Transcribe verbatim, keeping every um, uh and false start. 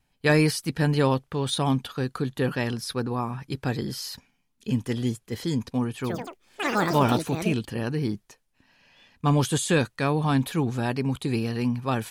Jag är stipendiat på Centre Culturel Suédois i Paris. Inte lite fint, må du tro. Bara att få tillträde hit. Man måste söka och ha en trovärdig motivering varför